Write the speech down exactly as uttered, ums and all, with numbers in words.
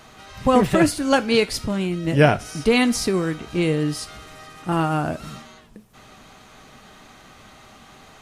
Well, first let me explain that yes. Dan Seward is uh,